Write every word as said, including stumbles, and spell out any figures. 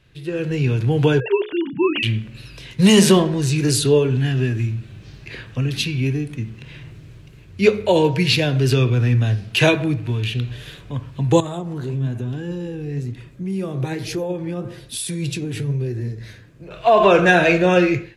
در نیاد ما باید نظامو زیر سوال نبریم. حالا چی گرفتید؟ یه آبیش هم بذار برای من کبود باشه با همون قیمت ها میان بچه ها میان سویچ بهشون بده. آقا نه اینا